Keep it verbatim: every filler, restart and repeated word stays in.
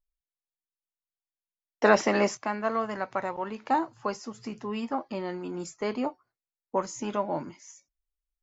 Tras el escándalo de la parabólica, fue sustituido en el ministerio por Ciro Gomes.